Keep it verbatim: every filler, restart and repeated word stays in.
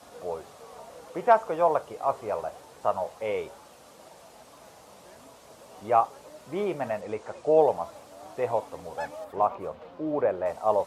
pois. Pitäisikö jollekin asialle sanoa ei? Ja viimeinen, eli kolmas tehottomuuden laki on uudelleen aloittaminen.